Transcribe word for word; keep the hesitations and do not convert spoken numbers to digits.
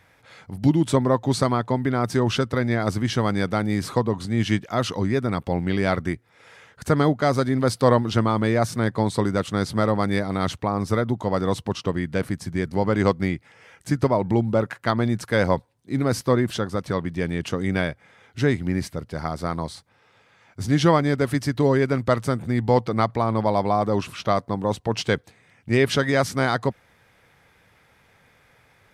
V budúcom roku sa má kombináciou šetrenia a zvyšovania daní schodok znížiť až o jeden a pol miliardy. Chceme ukázať investorom, že máme jasné konsolidačné smerovanie a náš plán zredukovať rozpočtový deficit je dôveryhodný, citoval Bloomberg Kamenického. Investori však zatiaľ vidia niečo iné, že ich minister ťahá za nos. Znižovanie deficitu o jeden percentný bod naplánovala vláda už v štátnom rozpočte. Nie je však jasné, ako